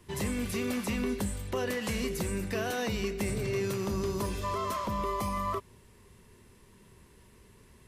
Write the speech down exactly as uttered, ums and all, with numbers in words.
झिम झिम झिम परली झिमकाई देऊ।